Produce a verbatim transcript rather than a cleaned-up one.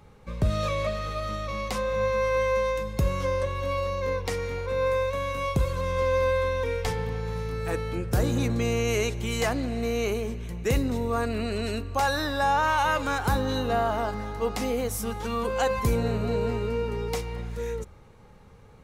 ඇත්තයි මේ කියන්නේ දෙනුවන් පල්ලාම අල්ලා ඔබේ සුදු අතින්